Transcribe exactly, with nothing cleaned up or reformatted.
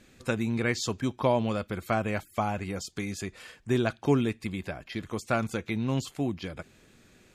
d'ingresso più comoda per fare affari a spese della collettività, circostanza che non sfugge